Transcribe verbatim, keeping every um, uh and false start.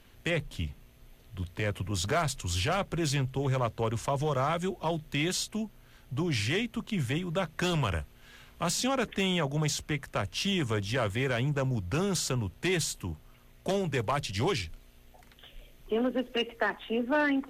P E C do teto dos gastos já apresentou relatório favorável ao texto do jeito que veio da Câmara. A senhora tem alguma expectativa de haver ainda mudança no texto com o debate de hoje? Temos expectativa, inclusive